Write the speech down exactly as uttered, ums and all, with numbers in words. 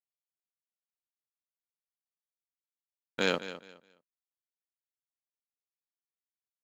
Ja.